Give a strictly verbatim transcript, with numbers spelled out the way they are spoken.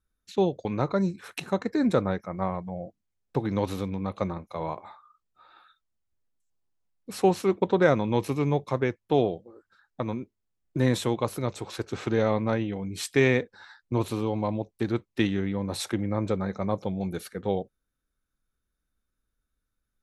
そう、こう中に吹きかけてんじゃないかな、あの、特にノズルの中なんかは。そうすることで、あの、ノズルの壁と、あの、燃焼ガスが直接触れ合わないようにして、ノズルを守ってるっていうような仕組みなんじゃないかなと思うんですけど、